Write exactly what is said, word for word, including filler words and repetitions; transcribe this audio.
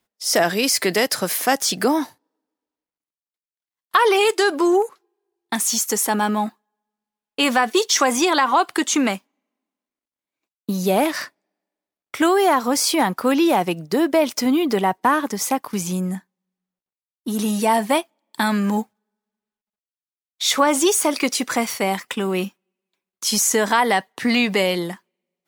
Ça risque d'être fatigant. Allez, debout, insiste sa maman. Et va vite choisir la robe que tu mets. Hier, Chloé a reçu un colis avec deux belles tenues de la part de sa cousine. Il y avait un mot. Choisis celle que tu préfères, Chloé. Tu seras la plus belle.